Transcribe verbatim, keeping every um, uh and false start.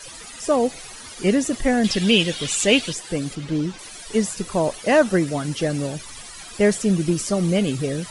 So, it is apparent to me that the safest thing to do is to call everyone General. There seem to be so many here,